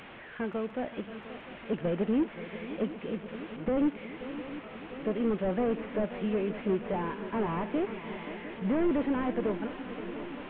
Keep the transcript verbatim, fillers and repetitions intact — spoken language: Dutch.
gaan kopen? Ik, ik weet het niet. Ik, ik denk dat iemand wel weet dat hier iets niet uh, aan de haak is. Wil je dus een iPad of een